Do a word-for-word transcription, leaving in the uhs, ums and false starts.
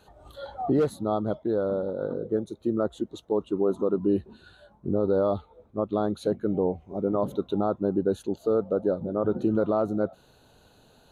Yes, no, I'm happy. Uh, against a team like SuperSport, you've always got to be, you know, they are not lying second, or I don't know, after tonight maybe they're still third, but yeah, they're not a team that lies in that